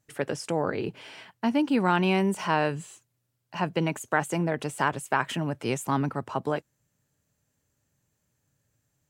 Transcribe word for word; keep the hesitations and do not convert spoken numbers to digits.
for the story. I think Iranians have have been expressing their dissatisfaction with the Islamic Republic